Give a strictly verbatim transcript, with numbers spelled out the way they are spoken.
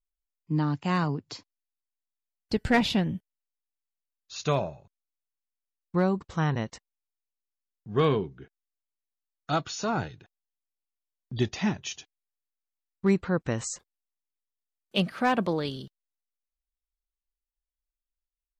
knock out, depression, stall, rogue planet, rogue, upside, detached, repurpose, incredibly,